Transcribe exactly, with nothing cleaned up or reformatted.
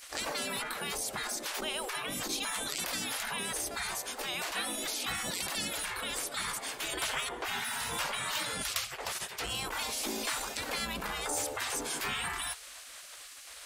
Merry Christmas, we wish you a Merry Christmas. We wish you a Merry Christmas and a Happy New Year. We wish you a Merry Christmas.